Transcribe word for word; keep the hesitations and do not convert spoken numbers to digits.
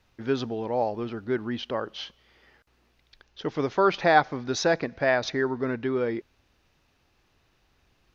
visible at all. Those are good restarts. So for the first half of the second pass here, we're going to do a